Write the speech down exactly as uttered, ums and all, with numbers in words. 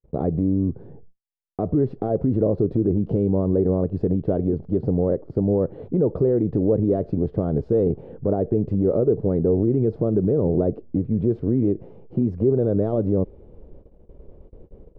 I do. I appreciate, I appreciate also too that he came on later on, like you said, he tried to give give some more some more you know clarity to what he actually was trying to say. But I think to your other point though, reading is fundamental. Like if you just read it, he's giving an analogy on